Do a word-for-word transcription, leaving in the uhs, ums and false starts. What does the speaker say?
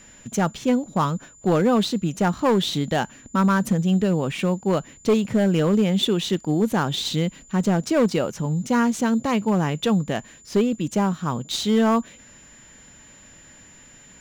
比较偏黄，果肉是比较厚实的。妈妈曾经对我说过，这一棵榴莲树是古早时她叫舅舅从家乡带过来种的，所以比较好吃哦。